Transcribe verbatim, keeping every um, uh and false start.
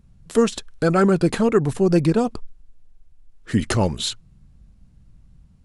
First, and I'm at the counter before they get up. He comes.